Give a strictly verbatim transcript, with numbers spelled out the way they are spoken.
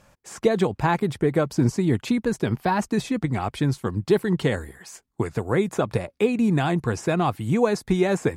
Schedule package pickups and see your cheapest and fastest shipping options from different carriers. With rates up to eighty-nine percent off U S P S and